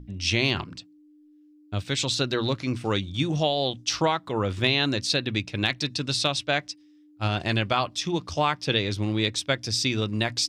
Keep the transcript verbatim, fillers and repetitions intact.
jammed. Officials said they're looking for a U-Haul truck or a van that's said to be connected to the suspect. Uh, and about two o'clock today is when we expect to see the next